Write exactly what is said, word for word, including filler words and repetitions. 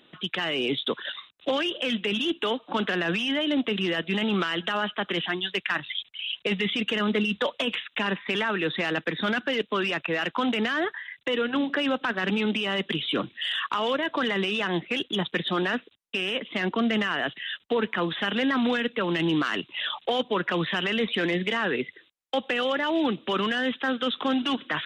de esto. Hoy el delito contra la vida y la integridad de un animal daba hasta tres años de cárcel. Es decir, que era un delito excarcelable, o sea, la persona podía quedar condenada, pero nunca iba a pagar ni un día de prisión. Ahora, con la ley Ángel, las personas que sean condenadas por causarle la muerte a un animal o por causarle lesiones graves, o peor aún, por una de estas dos conductas,